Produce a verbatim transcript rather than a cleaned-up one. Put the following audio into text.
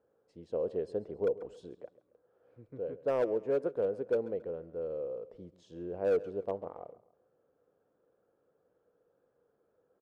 吸收，而且身体会有不适感。对，那我觉得这可能是跟每个人的体质，还有就是方法